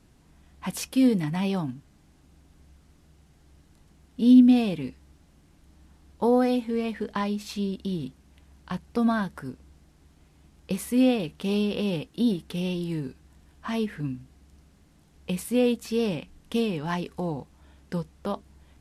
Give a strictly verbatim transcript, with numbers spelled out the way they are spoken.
はちきゅうななよん E メール オーエフエフアイシーイー アットマーク サクユー ハイフン シャキュー ドット